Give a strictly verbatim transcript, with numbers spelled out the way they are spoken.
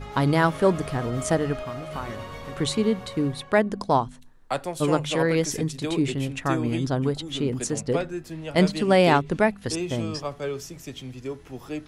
I now filled the kettle and set it upon the fire, and proceeded to spread the cloth, the luxurious institution of Charmian's on which she insisted, and to lay out the breakfast things.